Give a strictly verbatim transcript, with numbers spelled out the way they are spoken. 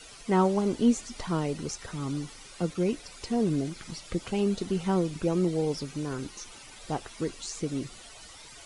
Now when Eastertide was come, a great tournament was proclaimed to be held beyond the walls of Nantes, that rich city.